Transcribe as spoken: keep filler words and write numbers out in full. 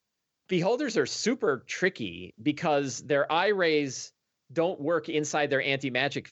Beholders are super tricky because their eye rays don't work inside their anti-magic